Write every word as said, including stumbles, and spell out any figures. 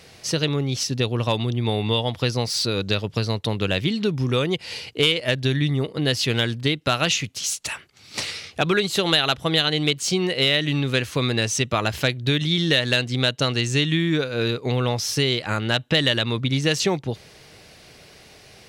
cérémonie se déroulera au Monument aux Morts en présence des représentants de la ville de Boulogne et de l'Union nationale des parachutistes. À Boulogne-sur-Mer, la première année de médecine est, elle, une nouvelle fois menacée par la fac de Lille. Lundi matin, des élus euh, ont lancé un appel à la mobilisation pour